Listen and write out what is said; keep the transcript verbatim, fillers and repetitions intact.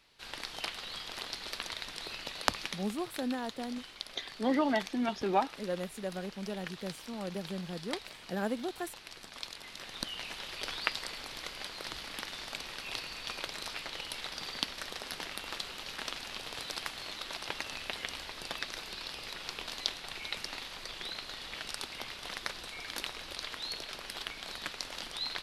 Bonjour Sana Attan. Bonjour, merci de me recevoir. Eh ben, merci d'avoir répondu à l'invitation d'Airzen Radio. Alors avec votre as-